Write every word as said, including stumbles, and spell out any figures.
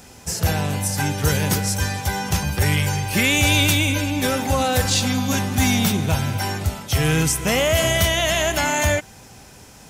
Fancy dress, thinking of what you would be like. Just then I